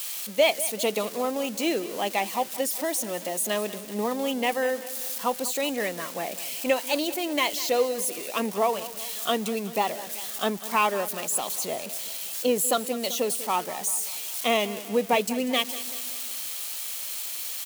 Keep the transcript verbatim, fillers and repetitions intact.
this, which I don't normally do. Like, I help this person with this, and I would normally never help a stranger in that way. You know, anything that shows I'm growing, I'm doing better, I'm prouder of myself today, is something that shows progress. And with, by doing that